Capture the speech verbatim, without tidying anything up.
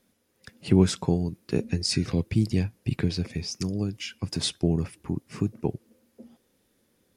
He was called the "Encyclopedia" because of his knowledge of the sport of football.